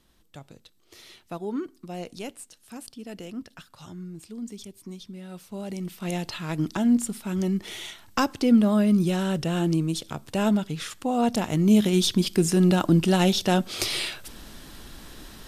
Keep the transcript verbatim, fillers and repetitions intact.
doppelt. Warum? Weil jetzt fast jeder denkt, ach komm, es lohnt sich jetzt nicht mehr vor den Feiertagen anzufangen. Ab dem neuen Jahr, da nehme ich ab, da mache ich Sport, da ernähre ich mich gesünder und leichter.